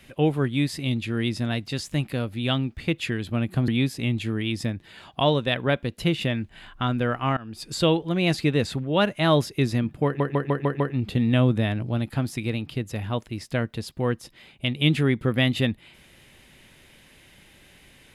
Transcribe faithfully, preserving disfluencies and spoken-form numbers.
overuse injuries, and I just think of young pitchers when it comes to use injuries and all of that repetition on their arms. So let me ask you this. What else is important, important to know then when it comes to getting kids a healthy start to sports and injury prevention?